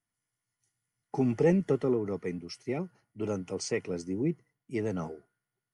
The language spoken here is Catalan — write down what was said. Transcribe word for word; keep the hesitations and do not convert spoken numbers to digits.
Comprèn tota l'Europa industrial durant els segles divuit i dinou.